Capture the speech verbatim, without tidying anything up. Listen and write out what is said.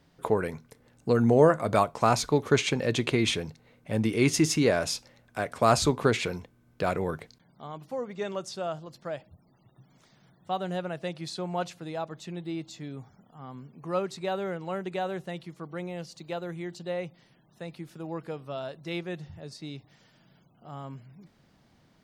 recording. Learn more about classical Christian education and the A C C S at classical christian dot org. Uh, before we begin, let's uh, let's pray. Father in heaven, I thank you so much for the opportunity to um, grow together and learn together. Thank you for bringing us together here today. Thank you for the work of uh, David as he um,